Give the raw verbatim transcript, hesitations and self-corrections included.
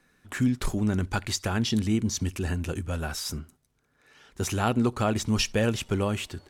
Kühltruhen einem pakistanischen Lebensmittelhändler überlassen. Das Ladenlokal ist nur spärlich beleuchtet.